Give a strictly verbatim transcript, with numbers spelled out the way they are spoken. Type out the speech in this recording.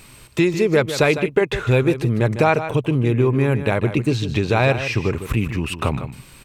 تہنٛزِ ویب سائٹہِ پٮ۪ٹھ ہٲوتھ مٮ۪قدار کھۄتہٕ مِلٮ۪و مےٚ diabetics desire sugar free juice کم